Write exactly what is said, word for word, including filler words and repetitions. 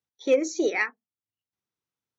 填写